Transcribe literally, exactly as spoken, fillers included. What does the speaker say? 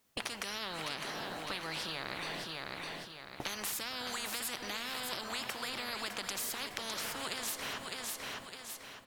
week ago, we were here, here, here. And so we visit now, a week later, with the disciple who is, who is, who is